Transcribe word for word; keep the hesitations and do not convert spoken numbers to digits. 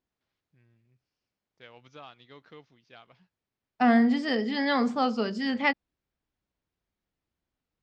嗯，对，我不知道，你给我科普一下吧。嗯，就是就是那种厕所，就是它